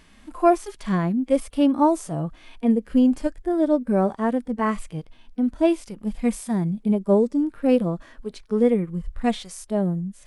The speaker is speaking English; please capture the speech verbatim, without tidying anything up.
In course of time this came also, and the queen took the little girl out of the basket and placed it with her son in a golden cradle which glittered with precious stones.